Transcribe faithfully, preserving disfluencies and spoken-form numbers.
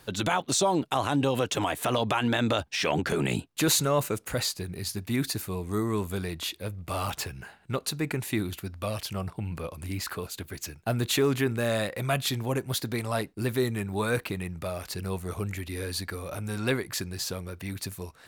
It's about the song I'll hand over to my fellow band member, Sean Cooney. Just north of Preston is the beautiful rural village of Barton, not to be confused with Barton-on-Humber on the east coast of Britain. And the children there, imagine what it must have been like living and working in Barton over a hundred years ago, and the lyrics in this song are beautiful.